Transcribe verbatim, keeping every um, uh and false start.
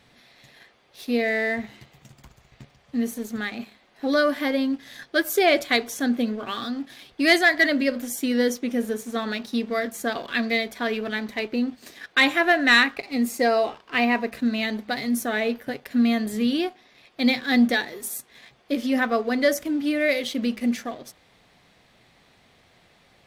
here. And this is my hello heading. Let's say I typed something wrong. You guys aren't going to be able to see this because this is on my keyboard, so I'm going to tell you what I'm typing. I have a Mac, and so I have a command button, so I click Command Z, and it undoes. If you have a Windows computer, it should be Control.